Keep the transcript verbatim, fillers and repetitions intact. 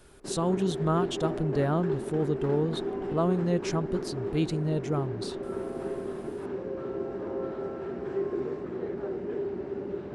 Soldiers marched up and down before the doors, blowing their trumpets and beating their drums.